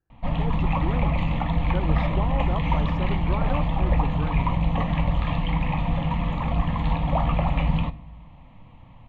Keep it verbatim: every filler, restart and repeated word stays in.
Catch of grain that was swallowed up by seven dried up heads of grain.